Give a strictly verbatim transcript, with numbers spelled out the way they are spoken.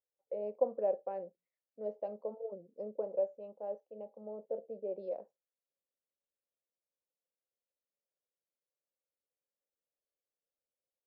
eh, comprar pan. No es tan común. Encuentras así en cada esquina como tortillerías.